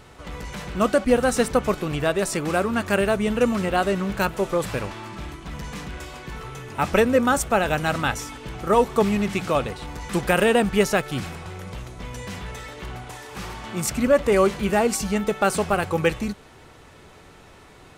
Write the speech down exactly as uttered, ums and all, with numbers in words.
No te pierdas esta oportunidad de asegurar una carrera bien remunerada en un campo próspero. Aprende más para ganar más. Rogue Community College. Tu carrera empieza aquí. Inscríbete hoy y da el siguiente paso para convertir